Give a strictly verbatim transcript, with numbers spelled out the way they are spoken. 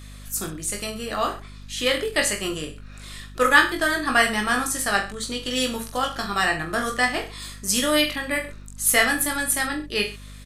सुन भी सकेंगे और शेयर भी कर सकेंगे। प्रोग्राम के दौरान हमारे मेहमानों से सवाल पूछने के लिए मुफ्त कॉल का हमारा नंबर होता है zero eight hundred seven seven seven eight